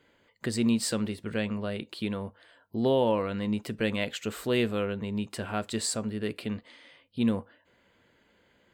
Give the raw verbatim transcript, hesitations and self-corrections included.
because they need somebody to bring, like, you know, lore, and they need to bring extra flavour, and they need to have just somebody that can, you know,